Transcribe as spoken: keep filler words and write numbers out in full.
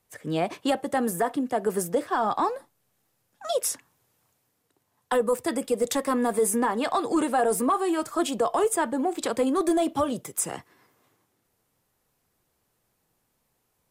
Tchnie. Ja pytam, za kim tak wzdycha, a on? Nic. Albo wtedy, kiedy czekam na wyznanie, on urywa rozmowę i odchodzi do ojca, aby mówić o tej nudnej polityce.